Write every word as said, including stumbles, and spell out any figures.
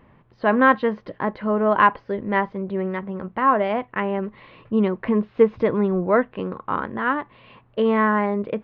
So I'm not just a total absolute mess and doing nothing about it. I am, you know, consistently working on that. And it's